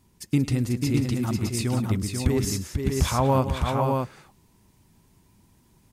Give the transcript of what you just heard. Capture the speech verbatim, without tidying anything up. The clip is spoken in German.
Intensität, die Ambition, die Ambition, die Power, Power